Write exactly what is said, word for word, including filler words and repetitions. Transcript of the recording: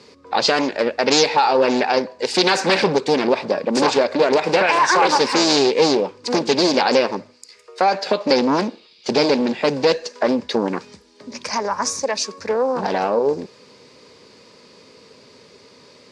عشان الريحه او في ناس ما يحبوا التونه الوحده لما يجوا ياكلوها الوحده يصير في ايوه تكون ثقيله عليهم، فتحط ليمون تقلل من حده التونه. لك هالعصره شو برو. هلاو